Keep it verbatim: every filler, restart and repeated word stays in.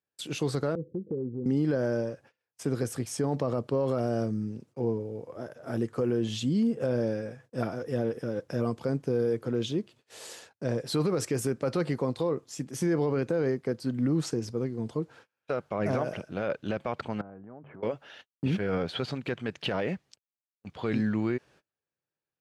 Je trouve ça quand même fou qu'ils aient mis la- cette restriction par rapport à, euh, au- à, à l'écologie euh, et à, et à- à l'empreinte euh, écologique. Euh, surtout parce que c'est pas toi qui contrôle. Si, t- si t'es propriétaire et que tu le loues, c'est c'est pas toi qui contrôle. Ça, par Euh, exemple, là, l'appart qu'on a à Lyon, tu vois, il hmm, fait euh, soixante-quatre mètres carrés. On pourrait le hmm, louer